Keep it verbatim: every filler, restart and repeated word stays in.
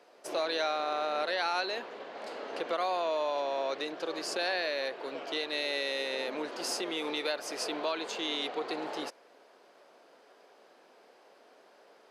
Storia reale che però dentro di sé contiene moltissimi universi simbolici potentissimi.